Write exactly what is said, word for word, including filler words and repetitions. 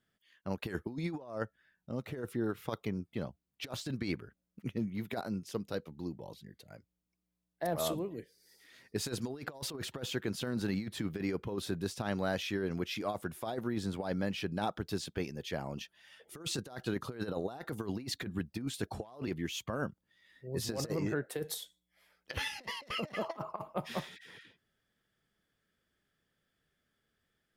I don't care who you are. I don't care if you're fucking, you know, Justin Bieber. You've gotten some type of blue balls in your time. Absolutely. Um, it says Malik also expressed her concerns in a YouTube video posted this time last year in which she offered five reasons why men should not participate in the challenge. First, the doctor declared that a lack of release could reduce the quality of your sperm. Was it says, one of them her tits?